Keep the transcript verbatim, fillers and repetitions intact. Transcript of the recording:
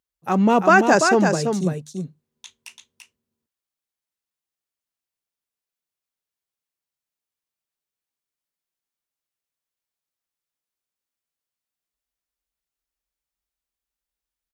amma ba ta son baƙi.